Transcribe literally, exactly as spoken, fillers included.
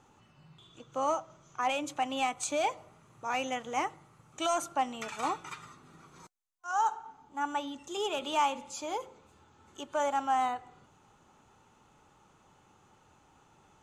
இப்போது அரேஞ்ச் பண்ணியாச்சு. பாய்லரில் க்ளோஸ் பண்ணிடுறோம். இப்போது நம்ம இட்லி ரெடி ஆயிடுச்சு. இப்போ நம்ம